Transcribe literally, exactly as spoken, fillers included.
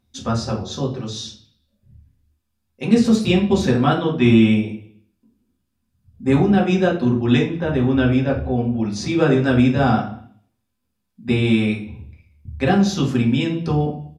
pasa a vosotros. En estos tiempos, hermanos, de, de una vida turbulenta, de una vida convulsiva, de una vida de gran sufrimiento,